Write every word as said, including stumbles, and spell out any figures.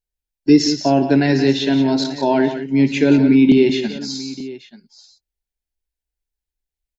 This organization was called Mutual Mediations.